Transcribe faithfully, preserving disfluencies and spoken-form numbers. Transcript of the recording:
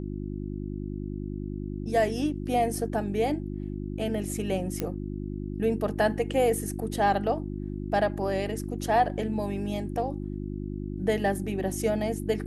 Y ahí pienso también en el silencio, lo importante que es escucharlo para poder escuchar el movimiento de las vibraciones del